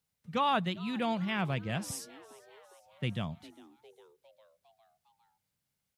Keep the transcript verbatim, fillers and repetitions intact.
God that you don't have, I guess. They don't.